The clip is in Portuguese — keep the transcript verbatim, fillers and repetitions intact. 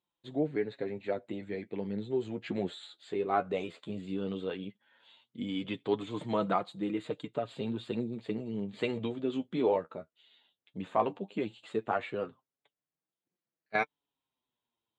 Os governos que a gente já teve aí, pelo menos nos últimos, sei lá, dez, quinze anos aí, e de todos os mandatos dele, esse aqui tá sendo sem sem sem dúvidas o pior, cara. Me fala um pouquinho aí, o que que você tá achando?